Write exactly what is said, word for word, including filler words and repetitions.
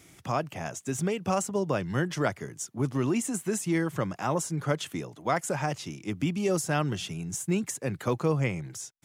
Podcast is made possible by Merge Records, with releases this year from Alison Crutchfield, Waxahachie, Ibibio Sound Machine, Sneaks, and Coco Hames.